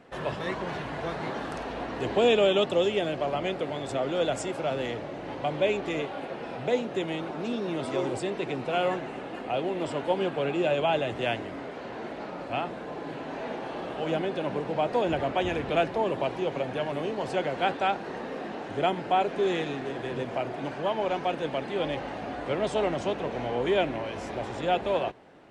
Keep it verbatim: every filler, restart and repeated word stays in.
Después de lo del otro día en el Parlamento, cuando se habló de las cifras de van veinte, veinte niños y adolescentes que entraron a algún nosocomio por herida de bala este año. ¿Ah? Obviamente nos preocupa a todos, en la campaña electoral todos los partidos planteamos lo mismo, o sea que acá está gran parte del, del, del partido, nos jugamos gran parte del partido en esto, pero no solo nosotros como gobierno, es la sociedad toda.